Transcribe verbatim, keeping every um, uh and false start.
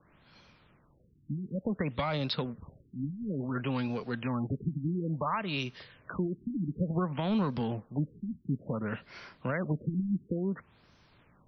I think they buy into why we're doing what we're doing, because we embody creativity, because we're vulnerable. We teach each other, right? We can stage